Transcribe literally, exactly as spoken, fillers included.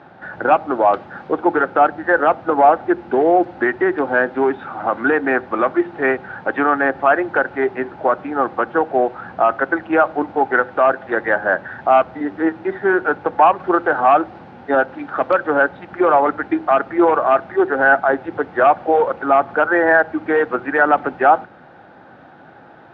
रब नवाज, उसको गिरफ्तार कीजिए। रब नवाज के दो बेटे जो हैं, जो इस हमले में मुलविस थे, जिन्होंने फायरिंग करके इन ख्वातीन और बच्चों को कत्ल किया, उनको गिरफ्तार किया गया है। इस तमाम सूरत हाल की खबर जो है सीपी और रावलपिंडी आरपीओ और आरपीओ जो है आईजी पंजाब को इत्तलात कर रहे हैं, क्योंकि वजीर आला पंजाब